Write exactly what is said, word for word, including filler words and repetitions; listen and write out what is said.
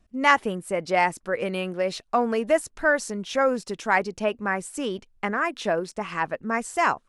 "Nothing," said Jasper in English, "only this person chose to try to take my seat, and I chose to have it myself."